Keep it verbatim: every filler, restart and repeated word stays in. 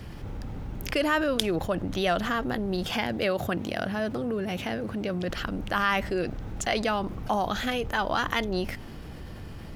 คือถ้าเบลอยู่คนเดียวถ้ามันมีแค่เบลคนเดียวถ้าต้องดูแลแค่เบลคนเดียวเบลทำได้คือจะยอมออกให้แต่ว่าอันนี้